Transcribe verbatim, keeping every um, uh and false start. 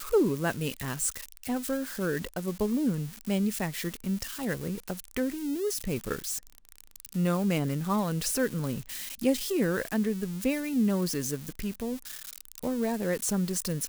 Who, let me ask, ever heard of a balloon manufactured entirely of dirty newspapers? No man in Holland, certainly, yet here, under the very noses of the people, or rather at some distance